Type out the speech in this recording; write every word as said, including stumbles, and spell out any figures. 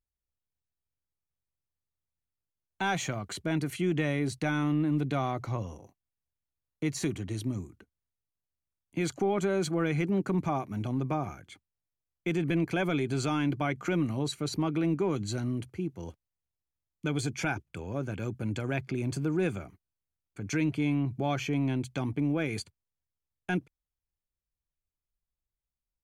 Ashok spent a few days down in the dark hole. It suited his mood. His quarters were a hidden compartment on the barge. It had been cleverly designed by criminals for smuggling goods and people. There was a trapdoor that opened directly into the river, for drinking, washing, and dumping waste, and